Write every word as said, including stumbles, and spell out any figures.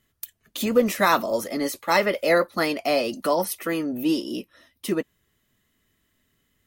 Cuban travels in his private airplane A Gulfstream V to